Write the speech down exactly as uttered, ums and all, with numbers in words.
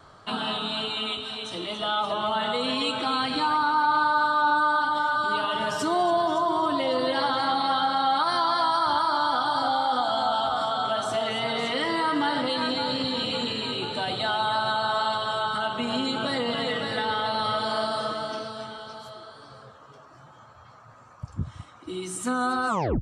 सल्लल्लाहु अलैहि या या रसूल अल्लाह वसल्लम अलैका या हबीब अल्लाह।